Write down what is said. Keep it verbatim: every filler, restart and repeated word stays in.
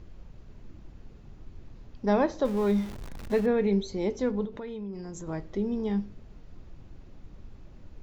Давай с тобой договоримся, я тебя буду по имени называть, ты меня.